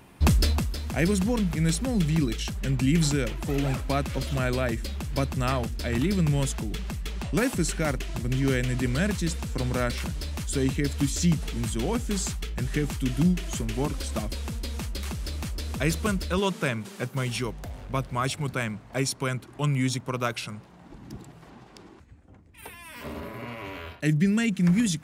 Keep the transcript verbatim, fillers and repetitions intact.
I was born in a small village and lived there for a long part of my life, but now I live in Moscow. Life is hard when you are an E D M artist from Russia, so I have to sit in the office and have to do some work stuff. I spent a lot of time at my job, but much more time I spent on music production. I've been making music